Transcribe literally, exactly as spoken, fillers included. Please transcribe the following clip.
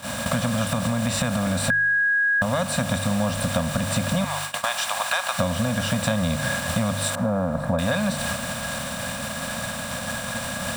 Причем, потому что вот мы беседовали с инновацией, то есть вы можете там прийти к ним и понимать, что вот это должны решить они. И вот э, лояльность